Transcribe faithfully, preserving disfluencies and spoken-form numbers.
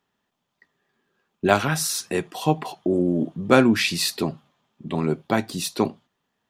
La race est propre au Baloutchistan dans le Pakistan.